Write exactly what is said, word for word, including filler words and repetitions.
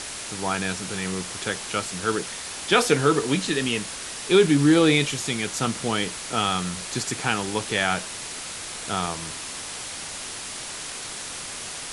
the line hasn't been able to protect Justin Herbert. Justin Herbert, we should, I mean, it would be really interesting at some point um, just to kind of look at um,